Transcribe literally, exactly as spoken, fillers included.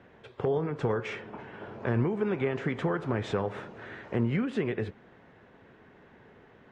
pulling the torch and moving the gantry towards myself and using it as